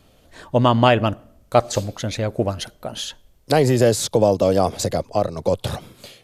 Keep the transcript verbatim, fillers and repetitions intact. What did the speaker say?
oman maailman katsomuksensa ja kuvansa kanssa. Näin siis Esko Valtaoja sekä Arno Kotro.